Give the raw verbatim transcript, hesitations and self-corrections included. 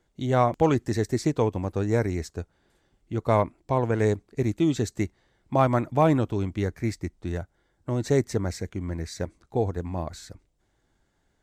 ja poliittisesti sitoutumaton järjestö, joka palvelee erityisesti maailman vainotuimpia kristittyjä noin seitsemässäkymmenessä kohdemaassa.